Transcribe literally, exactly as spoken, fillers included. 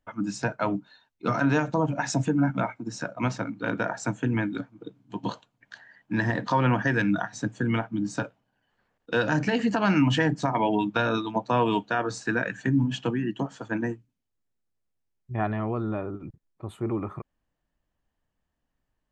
احمد السقا او يعني ده يعتبر احسن فيلم لاحمد احمد السقا مثلا، ده, ده احسن فيلم لأحمد- بخت نهائي قولا واحدا ان احسن فيلم لاحمد السقا. آه، هتلاقي فيه طبعا مشاهد صعبه وده مطاوي وبتاع، بس لا الفيلم مش طبيعي، تحفه فنيه. يعني هو ال- التصوير والإخراج